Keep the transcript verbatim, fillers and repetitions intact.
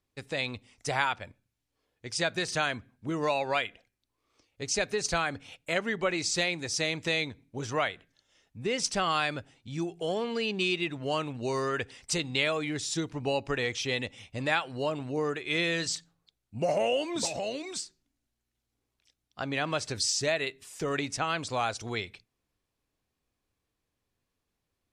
the thing to happen. Except this time, we were all right. Except this time, everybody saying the same thing was right. This time, you only needed one word to nail your Super Bowl prediction, and that one word is Mahomes? Mahomes? I mean, I must have said it thirty times last week.